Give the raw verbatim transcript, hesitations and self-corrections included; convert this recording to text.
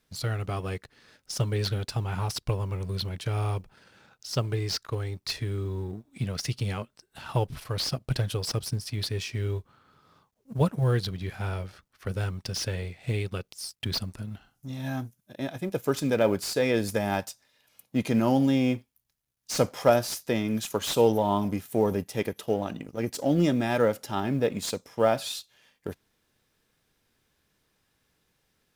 concerned about like somebody's going to tell my hospital I'm going to lose my job. Somebody's going to, you know, seeking out help for some potential substance use issue. What words would you have for them to say, hey, let's do something? Yeah, I I think the first thing that I would say is that you can only suppress things for so long before they take a toll on you. Like it's only a matter of time that you suppress your